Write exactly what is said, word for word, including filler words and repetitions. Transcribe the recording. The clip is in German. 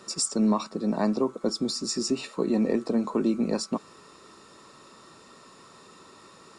Polizistin machte den Eindruck, als müsste sie sich vor ihren älteren Kollegen erst noch